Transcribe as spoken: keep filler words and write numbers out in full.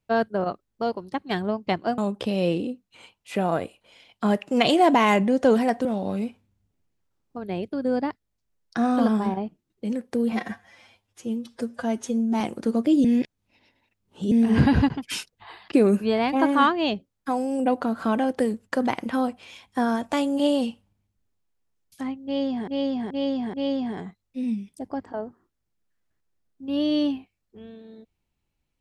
Ờ, được, tôi cũng chấp nhận luôn, cảm ơn. Ok, rồi. Ờ, nãy là bà đưa từ hay là tôi rồi? Hồi nãy tôi đưa đó, cái lượt bà À, đây. đến lượt tôi hả? Trên, tôi coi trên bàn của tôi có cái gì? Hi- kiểu Vậy đáng có à, khó nghe. không đâu có khó đâu, từ cơ bản thôi. Ờ, tai nghe. Tai nghe hả? Nghe hả? Nghe hả? Nghe hả? Ừ. Để coi thử. Nghe. Ừm,